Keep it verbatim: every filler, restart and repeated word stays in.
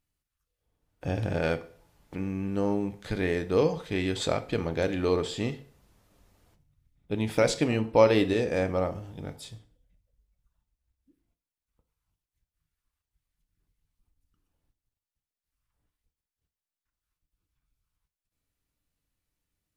Eh, non credo che io sappia, magari loro sì. Rinfrescami un po' le idee. Eh, bravo, grazie.